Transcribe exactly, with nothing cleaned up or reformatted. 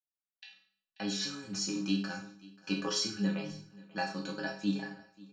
Això ens indica que possiblement la fotografia